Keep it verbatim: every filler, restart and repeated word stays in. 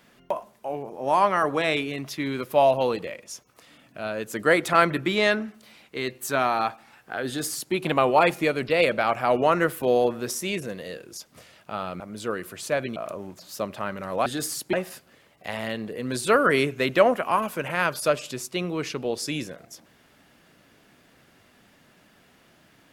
along our way into the fall holy days. Uh, it's a great time to be in. It's, uh, I was just speaking to my wife the other day about how wonderful the season is. Um, Missouri for seven years, uh, sometime in our life. Just speak, and in Missouri, they don't often have such distinguishable seasons.